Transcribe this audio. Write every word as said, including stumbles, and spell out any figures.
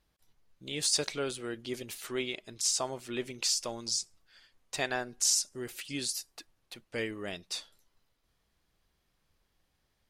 New settlers were given free and some of Livingstone's tenants refused to pay rent.